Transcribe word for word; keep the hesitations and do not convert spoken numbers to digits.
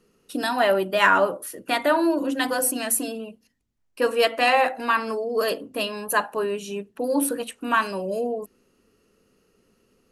que não é o ideal. Tem até um- uns negocinhos assim, que eu vi até uma nu, tem uns apoios de pulso, que é tipo uma nu.